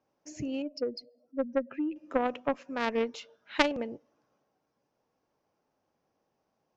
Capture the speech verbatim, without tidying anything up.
Associated with the Greek god of marriage, Hymen.